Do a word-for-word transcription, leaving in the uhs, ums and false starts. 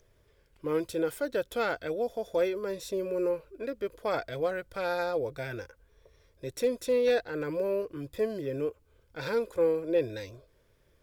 Mountain afagyato a ɛwɔ hɔhɔe mansin mu no ne bepɔ a ɛware paa wɔ Ghana. Ne tenten yɛ anamɔ mpem mmienu ahankron ne nnan.